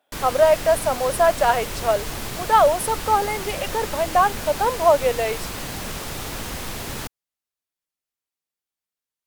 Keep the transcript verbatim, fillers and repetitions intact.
हमरा एकटा समोसा चाहैत छल मुदा ओ सब कहलनि जे एकर भंडार खत्म भऽ गेल अछि।